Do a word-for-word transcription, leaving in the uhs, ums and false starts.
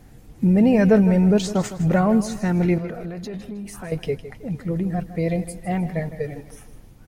Many other members of Brown's family were allegedly psychic, including her parents and grandparents.